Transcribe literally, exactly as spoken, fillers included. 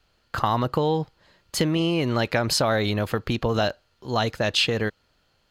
comical to me. And like, I'm sorry, you know, for people that like that shit or